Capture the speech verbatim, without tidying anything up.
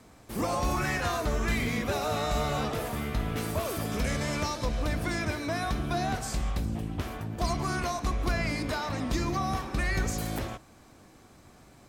Rolling on the river, cleaning up the Plainfield in Memphis, pumping all the pain down in New Orleans.